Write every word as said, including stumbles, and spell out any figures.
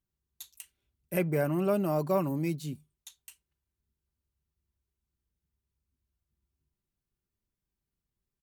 Ẹgbẹ̀rún lọ́nà ọgọ́rùn-ún méjì.